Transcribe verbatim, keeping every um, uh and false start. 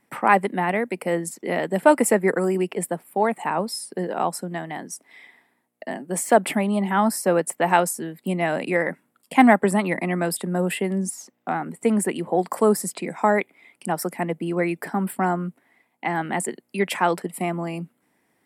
private matter because uh, the focus of your early week is the fourth house, also known as uh, the subterranean house. So it's the house of, you know, your can represent your innermost emotions, um, things that you hold closest to your heart. Can also kind of be where you come from um, as a, your childhood family.